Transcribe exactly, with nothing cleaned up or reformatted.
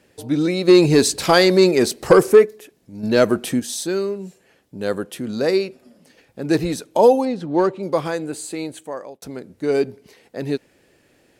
Believing his timing is perfect, never too soon, never too late, and that he's always working behind the scenes for our ultimate good, and his